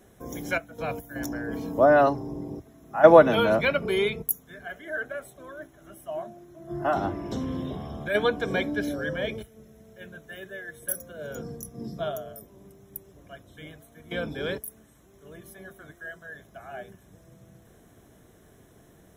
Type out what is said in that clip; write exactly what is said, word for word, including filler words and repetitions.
Except it's not the Cranberries. Well, I wouldn't know. It was know. gonna be. Have you heard that story? This song? Uh-uh. They went to make this remake, and the day they were set to uh, like be in studio and do it, the lead singer for the Cranberries died.